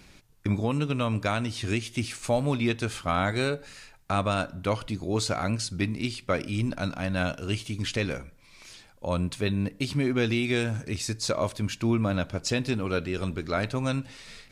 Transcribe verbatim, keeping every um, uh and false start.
im Grunde genommen gar nicht richtig formulierte Frage, aber doch die große Angst, bin ich bei Ihnen an einer richtigen Stelle? Und wenn ich mir überlege, ich sitze auf dem Stuhl meiner Patientin oder deren Begleitungen,